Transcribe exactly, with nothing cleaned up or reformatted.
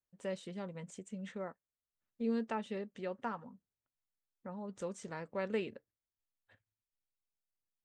在学校里面骑自行车，因为大学比较大嘛，然后走起来怪累的。